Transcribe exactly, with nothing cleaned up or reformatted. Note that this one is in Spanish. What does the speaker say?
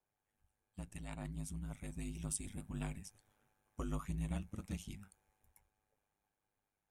La telaraña es una red de hilos irregulares, por lo general protegida.